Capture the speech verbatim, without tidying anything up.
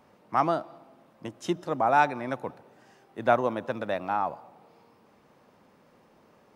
මම මේ චිත්‍ර බලාගෙන එනකොට ඒ දරුවා මෙතනට දැන් ආවා.